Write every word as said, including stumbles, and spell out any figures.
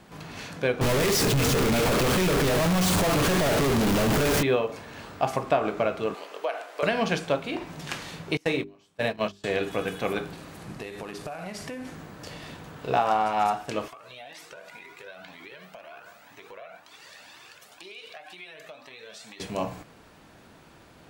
Pero como veis, es nuestro primer cuatro G, lo que llamamos cuatro G para todo el mundo, a un precio afortable para todo el mundo. Bueno, ponemos esto aquí y seguimos. Tenemos el protector de, de polistán este, la celofanía esta, que queda muy bien para decorar. Y aquí viene el contenido en sí mismo.